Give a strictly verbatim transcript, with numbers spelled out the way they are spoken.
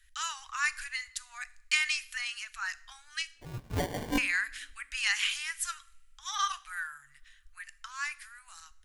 Oh, I could endure anything if I only hair would be a handsome auburn when I grew up.